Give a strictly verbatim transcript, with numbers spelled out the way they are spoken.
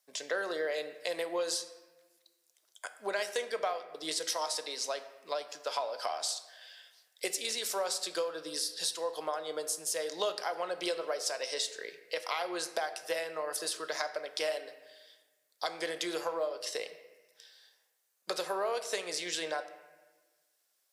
mentioned earlier, and, and it was, when I think about these atrocities like, like the Holocaust, it's easy for us to go to these historical monuments and say, look, I want to be on the right side of history. If I was back then, or if this were to happen again, I'm going to do the heroic thing. But the heroic thing is usually not